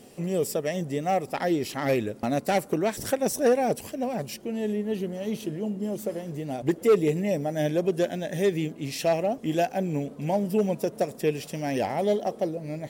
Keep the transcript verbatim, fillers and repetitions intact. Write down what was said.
مئة وسبعين دينار تعيش عائلة. أنا تعرف كل واحد خلى صغيرات وخلى واحد، شكون اللي نجم يعيش اليوم ب مئة وسبعين دينار؟ بالتالي هنا معناها لابد أن هذه إشارة إلى أنه منظومة التغطية الاجتماعية على الأقل أن